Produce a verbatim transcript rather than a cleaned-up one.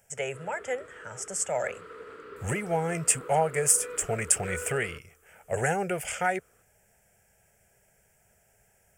Dave Martin has the story. Rewind to August twenty twenty-three. A round of hype